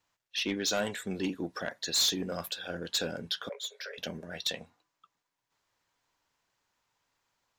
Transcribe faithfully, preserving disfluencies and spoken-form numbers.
She resigned from legal practice soon after her return to concentrate on writing.